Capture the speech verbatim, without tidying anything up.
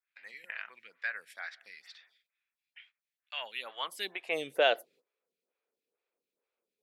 And they are yeah. a little bit better fast-paced. Oh, yeah, once they became fast...